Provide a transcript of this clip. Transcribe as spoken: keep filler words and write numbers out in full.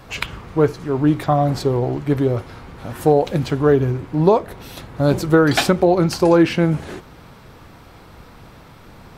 with your Recon, so it'll give you a, a full integrated look. Uh, it's a very simple installation.